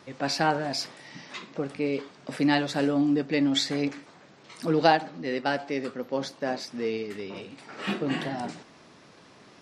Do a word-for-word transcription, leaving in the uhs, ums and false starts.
pasadas, porque ao final o Salón de Plenos é o lugar de debate, de propostas, de, de contra